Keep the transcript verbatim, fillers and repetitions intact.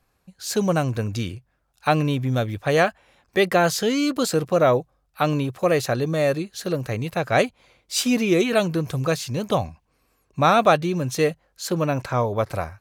सोमोनांदों दि आंनि बिमा-बिफाया बे गासै बोसोरफोराव आंनि फरायसालिमायारि सोलोंथायनि थाखाय सिरियै रां दोनथुमगासिनो दं। माबादि मोनसे सोमोनांथाव बाथ्रा!